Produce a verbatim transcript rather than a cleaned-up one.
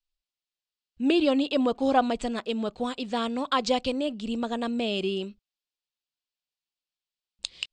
Milioni imwe kuhura maita na imwe kwa ithano, anja yake ni ngiri magana meri.